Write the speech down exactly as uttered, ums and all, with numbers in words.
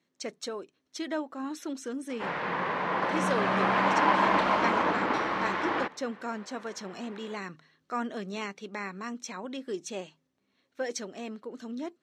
chật chội, chứ đâu có sung sướng gì. Thế rồi hiểu ra trong em, bà bảo bà tiếp tục trông con cho vợ chồng em đi làm, còn ở nhà thì bà mang cháu đi gửi trẻ. Vợ chồng em cũng thống nhất